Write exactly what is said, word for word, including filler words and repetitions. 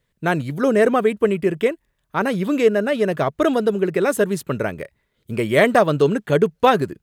நான் இவ்ளோ நேரமா வெயிட் பண்ணிட்டு இருக்கேன், ஆனா இவங்க என்னன்னா எனக்கு அப்புறம் வந்தவங்களுக்கெல்லாம் சர்வீஸ் பண்றாங்க. இங்க ஏன்டா வந்தோம்னு கடுப்பாகுது.